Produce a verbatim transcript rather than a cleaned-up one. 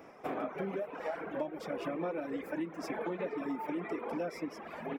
Vamos a llamar a diferentes escuelas y a diferentes clases